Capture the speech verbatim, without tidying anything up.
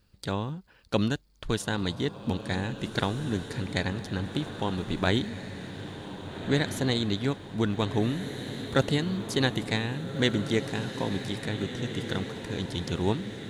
chó cầm nít thôi xa mà giết bóng cá thì trống đừng khăn cài rắn cho nắm píp pon một bị bấy với đặc sản này để giúp buồn quang húngประเทศเจนาติกาไม่เป็นเจียกาก็มีเจียกาอยู่ที่ติดตรงกับเธอจริงๆจะรวม